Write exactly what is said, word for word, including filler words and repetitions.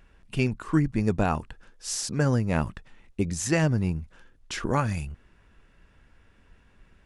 came creeping about, smelling out, examining, trying.